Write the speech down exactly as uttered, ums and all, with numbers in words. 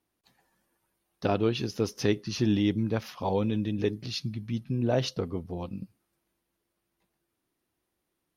Dadurch ist das tägliche Leben der Frauen in den ländlichen Gebieten leichter geworden.